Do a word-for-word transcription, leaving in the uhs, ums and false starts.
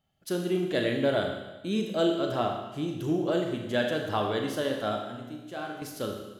चंद्रीन कॅलेंडरांत ईद अल अधा ही धु अल हिज्जाच्या धाव्या दिसा येता आनी ती चार दीस चलता.